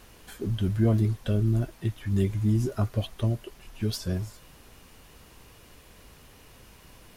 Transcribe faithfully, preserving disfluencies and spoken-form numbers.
de Burlington est une église importante du diocèse.